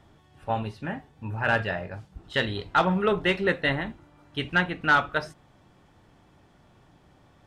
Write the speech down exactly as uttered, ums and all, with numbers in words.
Form इसमें भरा जाएगा। चलिए अब हम लोग देख लेते हैं कितना कितना आपका